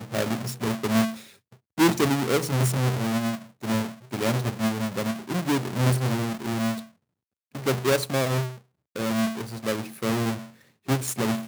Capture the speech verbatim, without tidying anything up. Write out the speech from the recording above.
paar Erlebnisse, wo ich dann auch so ein bisschen ähm, genau, gelernt habe, wie man damit umgeht und ich glaube erstmal ähm, ist es glaube ich voll, hilft es glaube ich